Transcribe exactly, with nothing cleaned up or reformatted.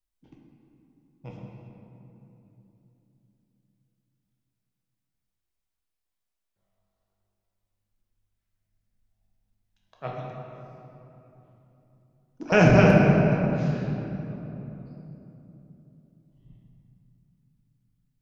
Mhm. Ah oui.